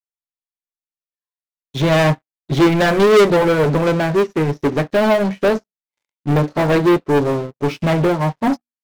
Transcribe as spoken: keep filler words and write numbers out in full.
J'ai j'ai une amie dont le, dont le mari, c'est exactement la même chose. Il a travaillé pour, pour Schneider en France.